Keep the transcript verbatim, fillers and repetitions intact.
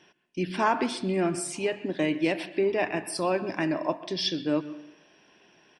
Die farbig nuancierten Reliefbilder erzeugen eine optische Wirkung.